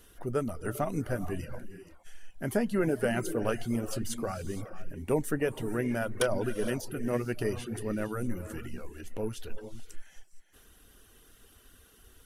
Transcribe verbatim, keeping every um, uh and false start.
with another fountain pen video. And thank you in advance for liking and subscribing, and don't forget to ring that bell to get instant notifications whenever a new video is posted.